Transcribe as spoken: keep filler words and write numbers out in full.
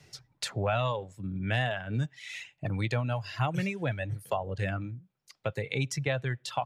twelve men. And we don't know how many women who followed him, but they ate together, talked